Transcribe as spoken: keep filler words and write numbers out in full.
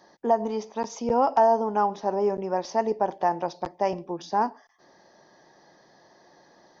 L'Administració ha de donar un servei universal i per tant respectar i impulsar